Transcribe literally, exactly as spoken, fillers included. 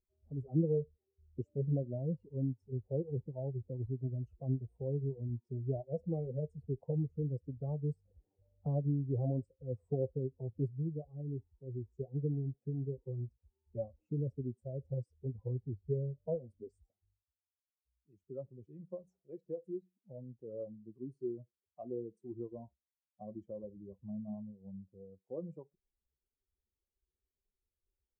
Alles andere besprechen wir gleich und äh, freut euch darauf. Ich glaube, es wird eine ganz spannende Folge. Und äh, ja, erstmal herzlich willkommen. Schön, dass du da bist, Adi. Wir haben uns äh, Vorfeld auf das Du geeinigt, was ich sehr angenehm finde. Und ja, schön, dass du die Zeit hast und heute hier bei uns bist. Ich bedanke mich ebenfalls recht herzlich und äh, begrüße alle Zuhörer. Adi Schaller, wie auch mein Name, und äh, freue mich auf